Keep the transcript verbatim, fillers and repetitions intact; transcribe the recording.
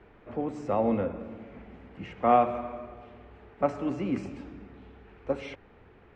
Posaune, die sprach: Was du siehst, das